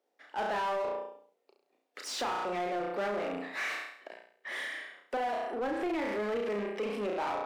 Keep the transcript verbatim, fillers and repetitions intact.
about, shocking, I know, growing. But one thing I've really been thinking about